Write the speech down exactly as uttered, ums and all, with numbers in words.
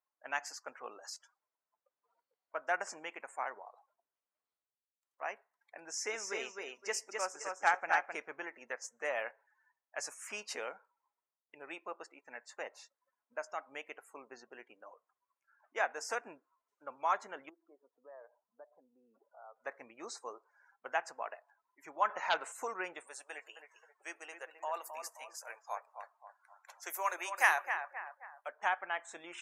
an access control list, but that doesn't make it a firewall, right? And the same, the same way, way, just because it's a tap and act capability that's there as a feature in a repurposed Ethernet switch does not make it a full visibility node. Yeah, there's certain you know, marginal use cases where that can be uh, that can be useful, but that's about it. If you want to have the full range of visibility, we believe that all of these things are important. So if you want to recap, a tap and act solution